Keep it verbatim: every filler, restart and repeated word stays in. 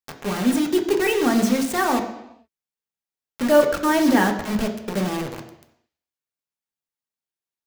ones and keep the green ones yourself. The goat climbed up and picked the banana.